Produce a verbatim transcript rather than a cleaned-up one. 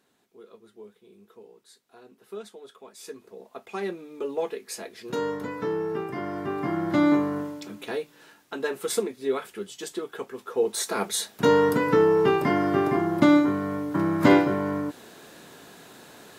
I was working in chords. Um, the first one was quite simple. I play a melodic section, okay, and then for something to do afterwards, just do a couple of chord stabs.